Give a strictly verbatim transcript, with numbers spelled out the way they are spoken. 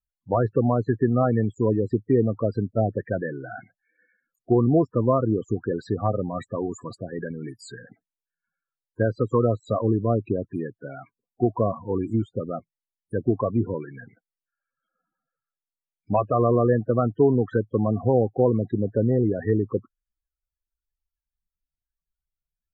Vaistomaisesti nainen suojasi pienokaisen päätä kädellään, kun musta varjo sukelsi harmaasta usvasta heidän ylitseen. Tässä sodassa oli vaikea tietää, kuka oli ystävä ja kuka vihollinen. Matalalla lentävän tunnuksettoman H kolmekymmentäneljä helikopterin